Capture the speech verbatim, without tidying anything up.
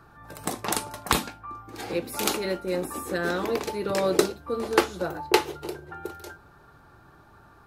É preciso ter atenção e pedir ao adulto para nos ajudar.